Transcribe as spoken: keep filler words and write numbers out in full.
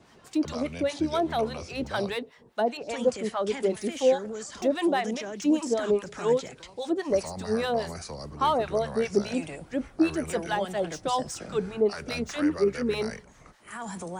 to hit twenty-one thousand eight hundred by the end of two thousand twenty-four, driven by mid-teens earnings growth over the next two years. However, they believe repeated supply-side shocks could mean inflation will remain. How have the